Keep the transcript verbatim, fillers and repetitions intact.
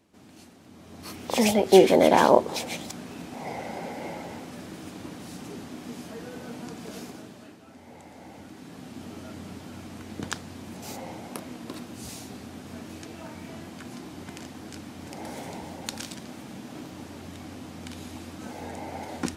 Trying to even it out.